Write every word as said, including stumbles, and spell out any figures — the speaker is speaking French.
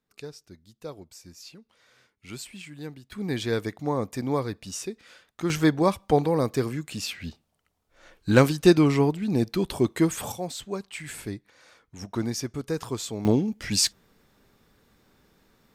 podcast Guitare Obsession. Je suis Julien Bitoun et j'ai avec moi un thé noir épicé que je vais boire pendant l'interview qui suit. L'invité d'aujourd'hui n'est autre que François Tuffet. Vous connaissez peut-être son nom puisque